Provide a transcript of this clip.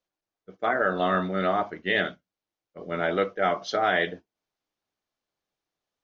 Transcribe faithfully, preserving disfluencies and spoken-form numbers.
The fire alarm went off again, but when I looked outside,